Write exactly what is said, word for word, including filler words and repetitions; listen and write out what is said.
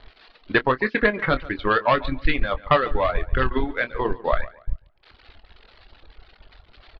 The participant countries were Argentina, Paraguay, Peru, and Uruguay.